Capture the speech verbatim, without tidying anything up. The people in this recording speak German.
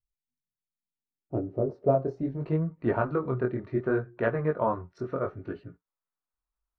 Anfangs plante Stephen King, die Handlung unter dem Titel "Getting It On" zu veröffentlichen.